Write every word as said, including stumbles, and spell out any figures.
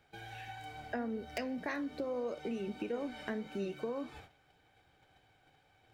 Um, è un canto limpido, antico,